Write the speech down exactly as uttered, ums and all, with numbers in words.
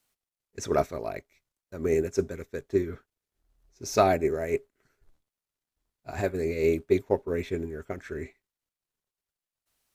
is what I feel like. I mean, it's a benefit to society, right? Uh, having a big corporation in your country